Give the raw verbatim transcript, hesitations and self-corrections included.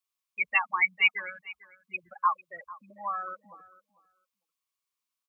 get that line bigger, be able to outfit more, more